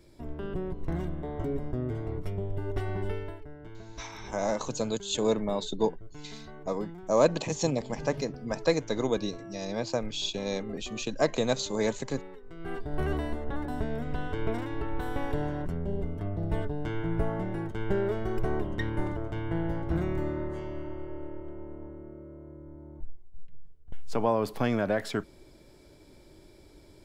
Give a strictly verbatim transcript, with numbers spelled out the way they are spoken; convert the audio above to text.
هاخد سندوتش شاورما او سجق. أو اوقات بتحس انك محتاج محتاج التجربه دي، يعني مثلا مش مش مش الاكل نفسه، هي الفكره. So while I was playing that excerpt